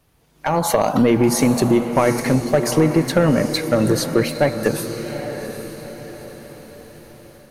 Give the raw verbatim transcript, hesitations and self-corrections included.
Alpha may be seen to be quite complexly determined from this perspective.